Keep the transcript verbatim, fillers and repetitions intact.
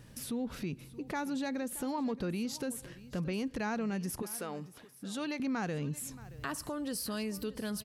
surf e casos de agressão a motoristas também entraram na discussão. Júlia Guimarães. As condições do transporte